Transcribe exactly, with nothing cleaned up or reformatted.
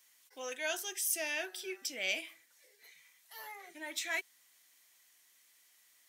Well, the girls look so cute today. And I tried